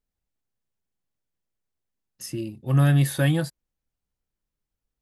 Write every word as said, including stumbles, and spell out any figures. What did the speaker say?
Sí, uno de mis sueños,